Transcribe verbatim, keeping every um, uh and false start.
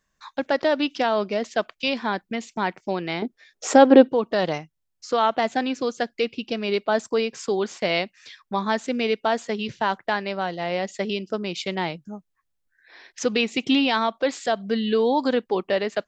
और पता है अभी क्या हो गया है, सबके हाथ में स्मार्टफोन है, सब रिपोर्टर है। सो आप ऐसा नहीं सोच सकते ठीक है मेरे पास कोई एक सोर्स है, वहां से मेरे पास सही फैक्ट आने वाला है या सही इंफॉर्मेशन आएगा। सो बेसिकली यहाँ पर सब लोग रिपोर्टर है,